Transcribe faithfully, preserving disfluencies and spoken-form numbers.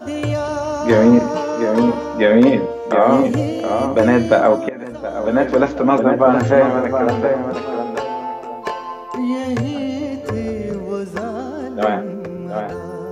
جميل جميل جميل اه اه بنات بقى وكده بنات ولفت نظر بقى. انا فاهم انا الكلام ده تمام تمام.